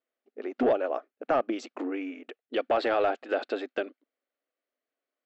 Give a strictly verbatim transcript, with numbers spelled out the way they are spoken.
eli Tuonela. Ja tää on biisi Greed. Ja Pasihan lähti tästä sitten